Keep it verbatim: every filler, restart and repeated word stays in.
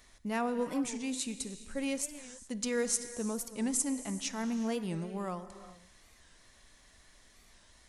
Now I will introduce you to the prettiest, the dearest, the most innocent and charming lady in the world.